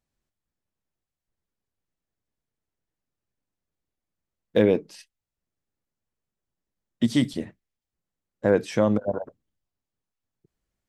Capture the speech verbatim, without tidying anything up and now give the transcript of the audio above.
Evet. iki iki. Evet, şu an beraber.